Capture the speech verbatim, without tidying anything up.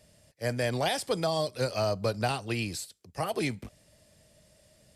And then last but not uh, but not least, probably